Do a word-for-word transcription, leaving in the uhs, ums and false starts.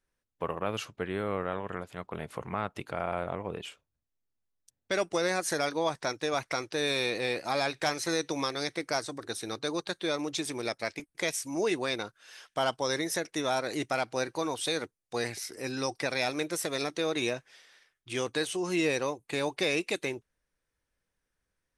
Por grado superior, algo relacionado con la informática, algo de eso. Pero puedes hacer algo bastante, bastante eh, al alcance de tu mano en este caso, porque si no te gusta estudiar muchísimo y la práctica es muy buena para poder incentivar y para poder conocer, pues, eh, lo que realmente se ve en la teoría, yo te sugiero que, ok, que te